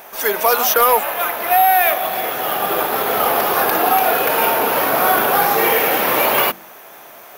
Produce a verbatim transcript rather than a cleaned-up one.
Filho, faz o chão.